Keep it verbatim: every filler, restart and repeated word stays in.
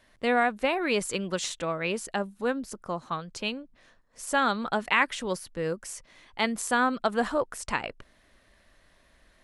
There are various English stories of whimsical haunting, some of actual spooks, and some of the hoax type.